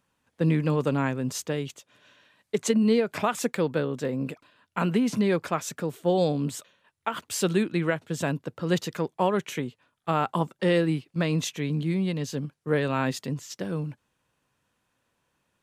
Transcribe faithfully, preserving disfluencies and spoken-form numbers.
the new Northern Ireland state. It's a neoclassical building, and these neoclassical forms absolutely represent the political oratory uh, of early mainstream unionism realised in stone.